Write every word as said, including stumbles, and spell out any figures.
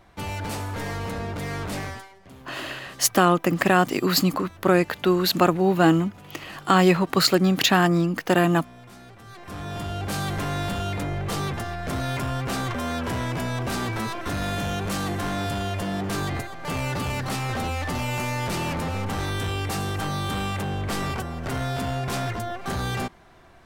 Stál tenkrát i u vzniku projektu S barvou ven a jeho posledním přáním, které na